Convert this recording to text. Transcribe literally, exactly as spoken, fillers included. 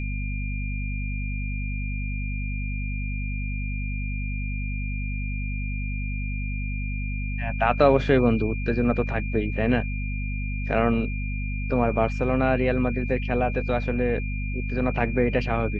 হ্যাঁ, তা তো অবশ্যই বন্ধু, উত্তেজনা তো থাকবেই, তাই না? কারণ তোমার বার্সেলোনা রিয়াল মাদ্রিদের খেলাতে তো আসলে উত্তেজনা থাকবে, এটা স্বাভাবিক।